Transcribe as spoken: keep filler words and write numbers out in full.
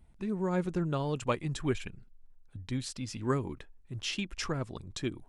They arrive at their knowledge by intuition, a deuced easy road, and cheap traveling too.